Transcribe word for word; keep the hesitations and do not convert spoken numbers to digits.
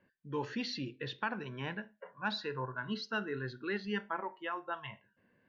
D'ofici espardenyer, va ser organista de l'església parroquial d'Amer.